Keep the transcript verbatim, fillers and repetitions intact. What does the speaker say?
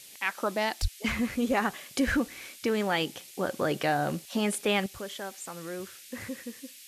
acrobat. Yeah, do doing like what, like um, handstand push-ups on the roof.